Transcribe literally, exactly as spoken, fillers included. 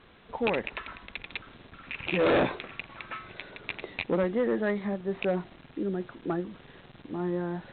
cord. Yeah. What I did is I had this, uh, you know, my my my uh,